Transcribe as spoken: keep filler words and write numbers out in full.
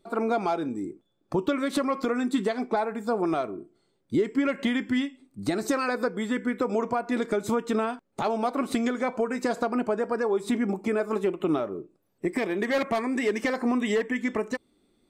మాత్రంగా మారింది. పొత్తుల విషయంలో తొలి నుంచి జగన్ క్లారిటీతో ఉన్నారు. ఏపీలో టీడీపీ, జనసేన లేదా బీజేపీతో మూడు పార్టీలు కలిసి వచ్చినా తాము మాత్రం సింగిల్ గా పోటీ చేస్తామని పదే పదే వైసీపీ ముఖ్య నేతలు చెబుతున్నారు. ఇక రెండు వేల పంతొమ్మిది ఎన్నికలకు ముందు ఏపీకి ప్రత్యేక